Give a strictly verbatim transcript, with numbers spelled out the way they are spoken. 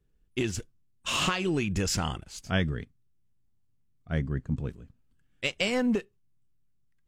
is highly dishonest. I agree. I agree completely. And